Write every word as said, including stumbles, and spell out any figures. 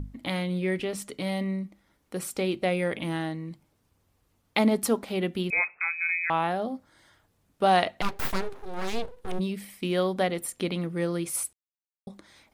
and you're just in the state that you're in, and it's okay to be a while, but at some point when you feel that it's getting really stale